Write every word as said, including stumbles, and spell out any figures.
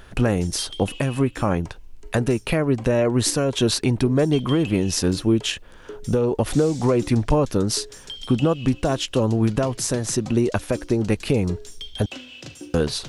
planes of every kind, and they carried their researches into many grievances which, though of no great importance, could not be touched on without sensibly affecting the king and others.